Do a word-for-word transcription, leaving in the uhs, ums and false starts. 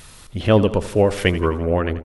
He held up a forefinger of warning.